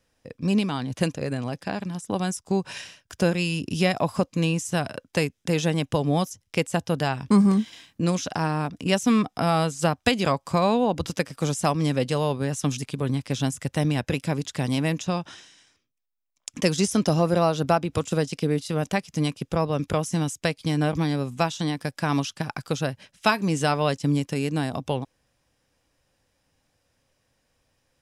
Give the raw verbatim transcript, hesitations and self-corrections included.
minimálne tento jeden lekár na Slovensku, ktorý je ochotný sa tej, tej žene pomôcť, keď sa to dá. Uh-huh. Nuž a ja som uh, za päť rokov, lebo to tak akože sa o mne vedelo, lebo ja som vždy, keď boli nejaké ženské témy a prikavička, neviem čo, tak vždy som to hovorila, že babi, počúvajte, keď budete mať takýto nejaký problém, prosím vás pekne, normálne vaša nejaká kamoška, akože fakt mi zavolajte, mne to jedno je o pol.